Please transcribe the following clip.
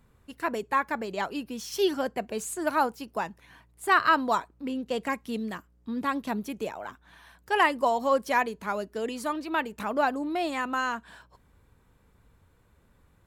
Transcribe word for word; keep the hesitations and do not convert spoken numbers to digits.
伊较袂打较袂了，尤其四号特别四号即关早暗末面加较金啦，毋通欠即条啦。过来五号食日头的隔离霜，即马日头愈来愈猛啊嘛。